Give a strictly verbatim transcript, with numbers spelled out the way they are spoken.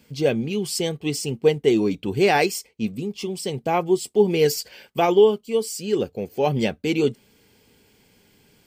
de mil cento e cinquenta e oito reais e vinte e um centavos por mês, valor que oscila conforme a periodicidade